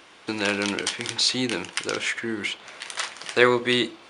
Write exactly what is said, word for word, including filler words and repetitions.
And I don't know if you can see them, those screws. There will be